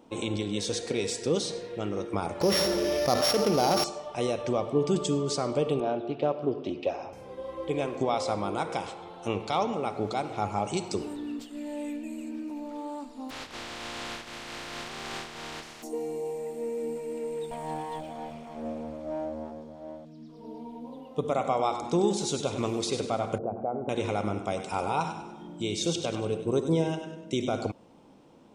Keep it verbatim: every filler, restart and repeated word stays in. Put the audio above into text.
Injil Yesus Kristus menurut Markus bab sebelas ayat dua puluh tujuh sampai dengan tiga puluh tiga. Dengan kuasa manakah engkau melakukan hal-hal itu? Beberapa waktu sesudah mengusir para pedagang dari halaman bait Allah, Yesus dan murid-muridnya tiba ke